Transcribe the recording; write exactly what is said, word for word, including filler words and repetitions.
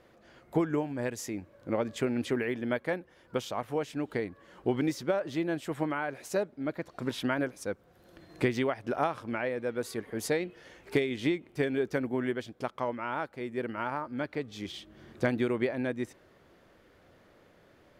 كلهم مهرسين. غادي نمشيو للعيد المكان باش تعرفوا شنو كاين. وبالنسبه جينا نشوفوا مع الحساب ما كتقبلش معنا الحساب. كيجي واحد الاخ معايا دابا السي الحسين كيجي تنقول لي باش نتلاقاو معاها كيدير معاها ما كتجيش، تنديروا بان